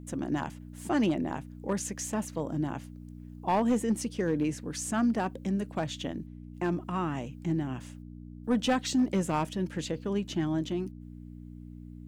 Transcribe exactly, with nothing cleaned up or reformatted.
handsome enough, funny enough, or successful enough. All his insecurities were summed up in the question, am I enough? Rejection is often particularly challenging